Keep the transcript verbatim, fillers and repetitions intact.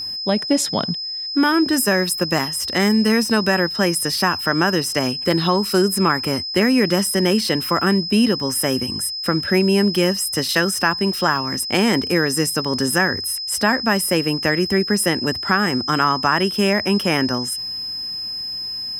like this one. Mom deserves the best, and there's no better place to shop for Mother's Day than Whole Foods Market. They're your destination for unbeatable savings, from premium gifts to show-stopping flowers and irresistible desserts. Start by saving thirty-three percent with Prime on all body care and candles.